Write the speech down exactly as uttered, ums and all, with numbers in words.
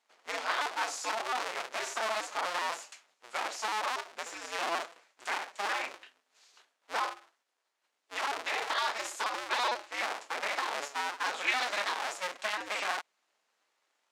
You have a soul, this soul is called vessel, this is your factory. No, your data is so bad here, the data is not as real as it can be.